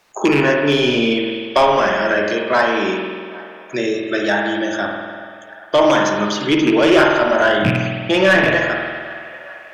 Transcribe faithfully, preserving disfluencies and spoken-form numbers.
คุณแม็กมีเป้าหมายอะไรใกล้ๆในระยะนี้ไหมครับเป้าหมายสำหรับชีวิตหรือว่าอยากทำอะไรง่ายๆก็ได้ครับ